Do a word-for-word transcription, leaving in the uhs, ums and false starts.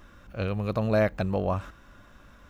เออมันก็ต้องแลกกันปะวะ